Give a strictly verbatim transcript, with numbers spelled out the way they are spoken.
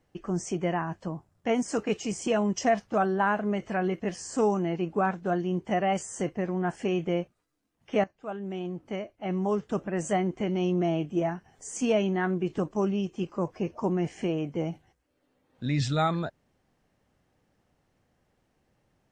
considerato. Penso che ci sia un certo allarme tra le persone riguardo all'interesse per una fede che attualmente è molto presente nei media, sia in ambito politico che come fede. L'Islam